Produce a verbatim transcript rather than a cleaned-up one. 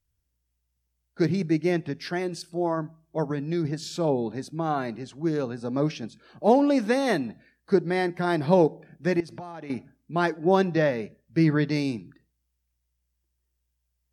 Could He begin to transform or renew his soul, his mind, his will, his emotions? Only then could mankind hope that his body might one day be redeemed.